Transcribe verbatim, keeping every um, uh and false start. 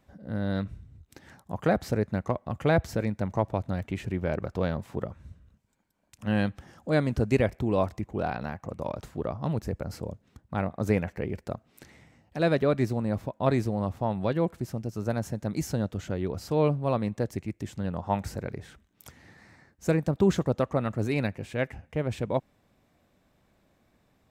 A Kleb, a Kleb szerintem kaphatna egy kis reverbet, olyan fura. Olyan, mint a direkt túl artikulálnák a dalt, fura. Amúgy szépen szól. Már az énekre írta. Eleve egy Arizona, Arizona fan vagyok, viszont ez a zene szerintem iszonyatosan jól szól, valamint tetszik itt is nagyon a hangszerelés. Szerintem túl sokat akarnak az énekesek, kevesebb ak-